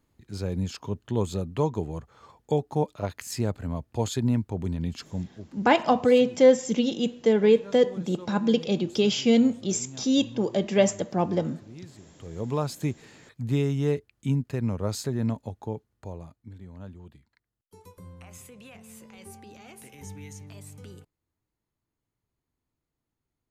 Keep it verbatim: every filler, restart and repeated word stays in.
zajedničko tlo za dogovor oko akcija prema posljednjem pobunjeničkom. Bike operators reiterated the public education is key to address the problem. U toj oblasti gdje je interno raseljeno oko pola miliona ljudi. S B S, S B S, S B S, S B S.